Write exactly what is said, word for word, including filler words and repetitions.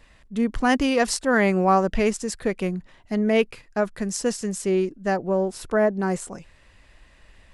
Do plenty of stirring while the paste is cooking and make of consistency that will spread nicely.